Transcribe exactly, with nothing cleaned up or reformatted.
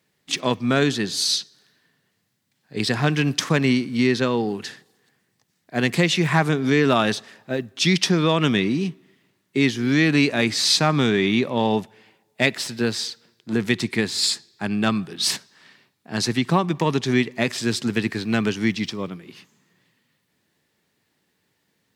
of Moses. He's one hundred twenty years old. And in case you haven't realized, uh, Deuteronomy is really a summary of Exodus, Leviticus, and Numbers. And so if you can't be bothered to read Exodus, Leviticus, and Numbers, read Deuteronomy.